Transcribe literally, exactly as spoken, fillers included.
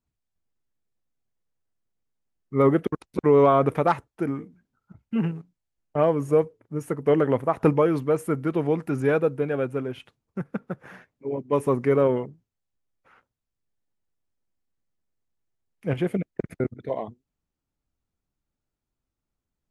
لو جبت بروسيسور وبعد فتحت ال... اه بالظبط، لسه كنت اقول لك لو فتحت البايوس بس اديته فولت زياده الدنيا بقت زي القشطه. هو اتبسط كده و... انا شايف ان بتقع.